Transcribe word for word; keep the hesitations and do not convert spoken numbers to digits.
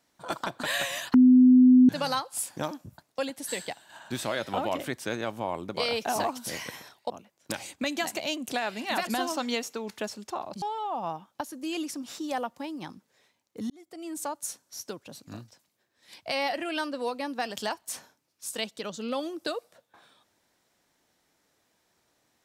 Lite balans ja. och lite styrka. Du sa ju att det var okay. valfritt, så jag valde bara. Exakt. Ja. Nej. Men ganska Nej. enkla övningar, Vem men som... som ger stort resultat. Ja, alltså det är liksom hela poängen. Liten insats, stort resultat. Mm. Eh, rullande vågen, väldigt lätt. Sträcker oss långt upp.